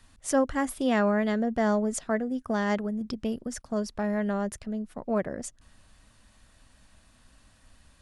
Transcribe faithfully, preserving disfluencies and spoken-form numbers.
So passed the hour, and Emma Bell was heartily glad when the debate was closed by her nods coming for orders.